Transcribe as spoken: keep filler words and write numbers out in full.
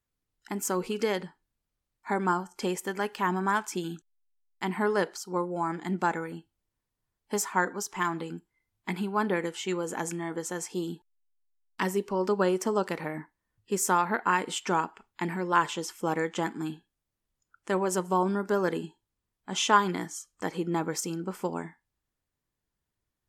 And so he did. Her mouth tasted like chamomile tea, and her lips were warm and buttery. His heart was pounding, and he wondered if she was as nervous as he. As he pulled away to look at her, he saw her eyes drop and her lashes flutter gently. There was a vulnerability, a shyness that he'd never seen before.